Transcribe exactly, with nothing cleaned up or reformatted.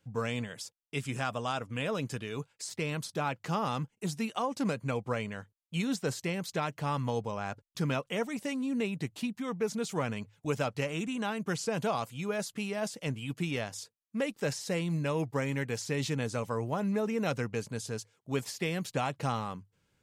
no-brainers. If you have a lot of mailing to do, Stamps dot com is the ultimate no-brainer. Use the Stamps dot com mobile app to mail everything you need to keep your business running with up to eighty-nine percent off U S P S and U P S. Make the same no-brainer decision as over one million other businesses with Stamps dot com.